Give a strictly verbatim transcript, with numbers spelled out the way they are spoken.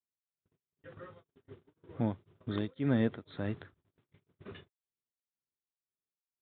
О, зайти на этот сайт.